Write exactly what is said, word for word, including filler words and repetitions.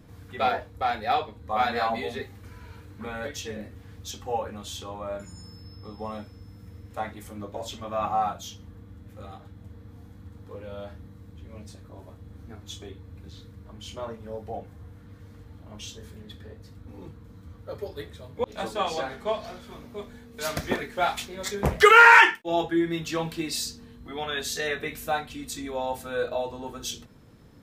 buy, buying the album, buying, buying the, the music, merch, and supporting us. So um, we want to thank you from the bottom of our hearts for that. But uh, do you want to take over? No. Speak, because I'm smelling your bum and I'm sniffing his pit. Mm. I'll put links on. Well, that's all I want to cut. I just want to cut. But I'm really crap. Can you do it? Come on! War Booming Junkies, we want to say a big thank you to you all for all the love and support.